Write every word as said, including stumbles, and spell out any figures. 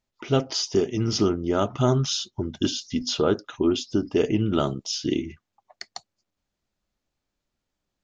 Platz der Inseln Japans und ist die zweitgrößte der Inlandsee.